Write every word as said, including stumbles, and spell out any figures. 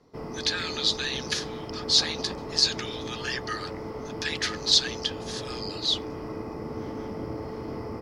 The town is named for Saint Isidore the Labourer, the patron saint of farmers.